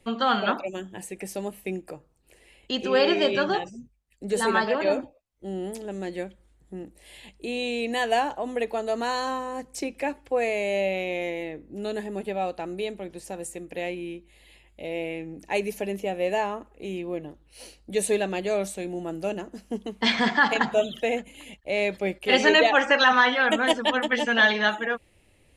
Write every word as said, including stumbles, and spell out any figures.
Un montón, ¿no? cuatro más, así que somos cinco. ¿Y tú eres de Y nada, todos yo la soy la mayor? mayor, mm, la mayor. mm. Y nada, hombre, cuando más chicas, pues no nos hemos llevado tan bien, porque tú sabes, siempre hay, eh, hay diferencias de edad. Y bueno, yo soy la mayor, soy muy mandona. Entonces, eh, pues Pero que eso no es ella, por ser la mayor, ¿no? Eso es por personalidad, pero